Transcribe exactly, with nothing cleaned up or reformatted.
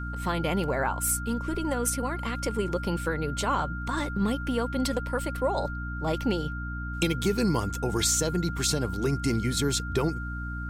find anywhere else, including those who aren't actively looking for a new job, but might be open to the perfect role, like me. In a given month, over seventy percent of LinkedIn users don't